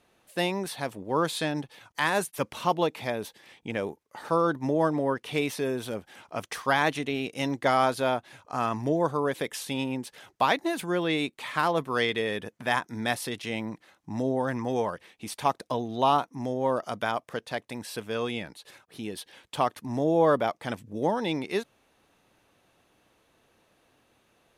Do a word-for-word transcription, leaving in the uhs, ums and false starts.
things have worsened as the public has, you know, heard more and more cases of, of tragedy in Gaza, um, more horrific scenes. Biden has really calibrated that messaging more and more. He's talked a lot more about protecting civilians. He has talked more about kind of warning Israel.